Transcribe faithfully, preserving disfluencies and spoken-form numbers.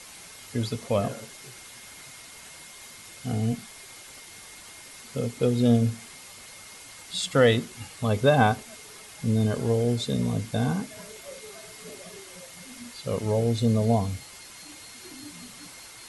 Here's the coil. Alright. So it goes in straight like that, and then it rolls in like that. So it rolls in the lung.